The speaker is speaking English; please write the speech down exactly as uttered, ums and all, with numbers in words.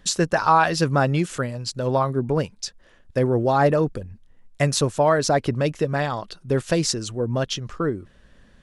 that the eyes of my new friends no longer blinked. They were wide open, and so far as I could make them out, their faces were much improved.